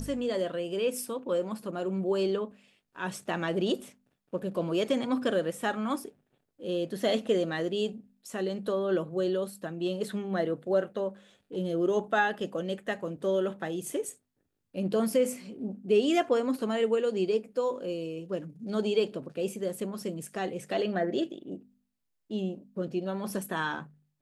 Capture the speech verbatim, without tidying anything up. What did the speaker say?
Entonces, mira, de regreso podemos tomar un vuelo hasta Madrid, porque como ya tenemos que regresarnos, eh, tú sabes que de Madrid salen todos los vuelos también, es un aeropuerto en Europa que conecta con todos los países. Entonces, de ida podemos tomar el vuelo directo, eh, bueno, no directo, porque ahí sí te hacemos en escala, escala en Madrid y, y continuamos hasta,